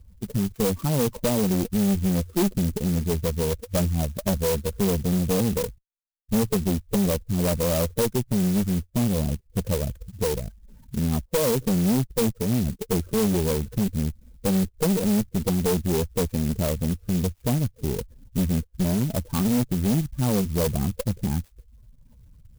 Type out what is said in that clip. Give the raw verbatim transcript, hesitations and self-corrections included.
to capture higher quality and more frequent images of Earth than have ever before been available. Most of these startups, however, are focused on using satellites to collect data. NASA is a New Space Labs, a four-year-old company that instead aims to gather geospatial intelligence from the stratosphere using small, autonomous, wind-powered robots attached